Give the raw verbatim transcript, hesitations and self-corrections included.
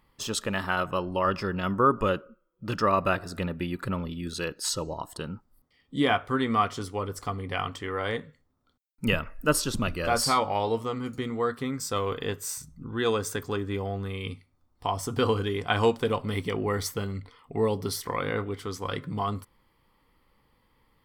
it's just going to have a larger number, but the drawback is going to be you can only use it so often. Yeah, pretty much is what it's coming down to, right? Yeah, that's just my guess. That's how all of them have been working, so it's realistically the only possibility. I hope they don't make it worse than World Destroyer, which was like month.